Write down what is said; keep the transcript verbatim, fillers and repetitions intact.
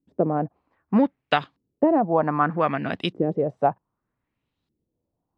Mutta tänä vuonna mä oon huomannut, että itse asiassa